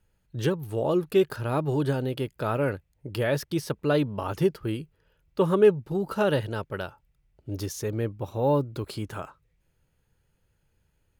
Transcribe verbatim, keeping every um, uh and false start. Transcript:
जब वाल्व के खराब हो जाने के कारण गैस की सप्लाई बाधित हुई तो हमें भूखा रहना पड़ा, जिससे मैं बहुत दुखी था।